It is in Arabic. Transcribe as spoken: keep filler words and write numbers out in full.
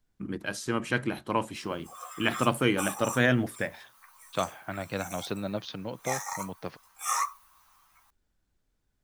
متقسمه بشكل احترافي شويه. الاحترافيه الاحترافيه هي المفتاح. صح، انا كده احنا وصلنا لنفس النقطة ومتفق.